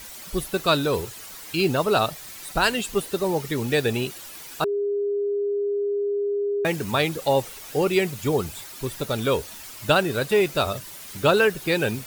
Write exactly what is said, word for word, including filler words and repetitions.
పుస్తకాల్లో ఈ నవల స్పానిష్ పుస్తకం ఒకటి ఉండేదని, and mind of orient Jones పుస్తకంలో దాని రచయిత గలర్డ్ కెనన్